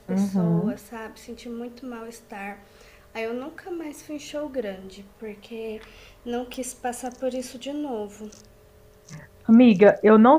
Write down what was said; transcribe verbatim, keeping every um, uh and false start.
pessoas, uhum. sabe? Senti muito mal-estar. Aí eu nunca mais fui em show grande, porque não quis passar por isso de novo. Amiga, eu não